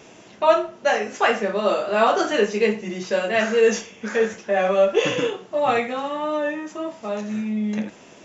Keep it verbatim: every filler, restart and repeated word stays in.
I want like smart is clever like I wanted to say the chicken is delicious then I say the chicken is clever oh my god it's so funny